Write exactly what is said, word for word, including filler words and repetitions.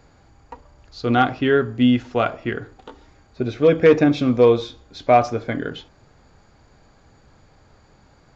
So not here, B flat here. So just really pay attention to those spots of the fingers.